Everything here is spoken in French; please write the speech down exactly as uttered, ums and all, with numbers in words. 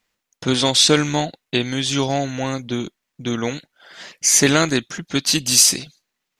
Pesant seulement et mesurant moins de de long, c'est l'un des plus petits dicées.